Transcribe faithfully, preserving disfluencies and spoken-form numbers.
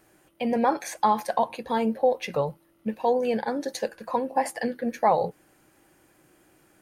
In the months after occupying Portugal, Napoleon undertook the conquest and control